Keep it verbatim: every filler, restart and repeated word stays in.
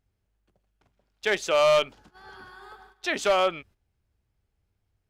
Jason! Jason!